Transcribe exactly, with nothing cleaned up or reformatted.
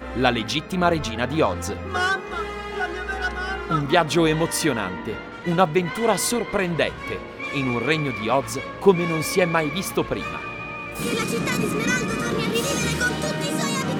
la legittima regina di Oz. Mamma, la mia vera mamma! Un viaggio emozionante, un'avventura sorprendente, in un regno di Oz come non si è mai visto prima. Se la città di Smeraldo torni a rivivere con tutti i suoi abitanti!